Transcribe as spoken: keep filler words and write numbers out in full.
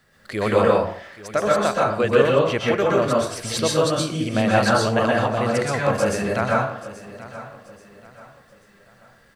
Kyodo. Starosta uvedl, že podobnost výslovností jména zvoleného amerického prezidenta